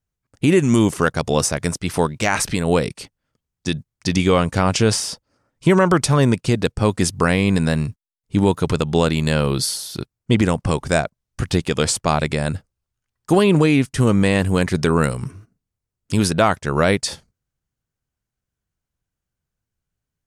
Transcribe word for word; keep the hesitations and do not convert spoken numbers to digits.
He didn't move for a couple of seconds before gasping awake. Did did he go unconscious? He remembered telling the kid to poke his brain, and then he woke up with a bloody nose. Maybe don't poke that particular spot again. Gawain waved to a man who entered the room. He was a doctor, right?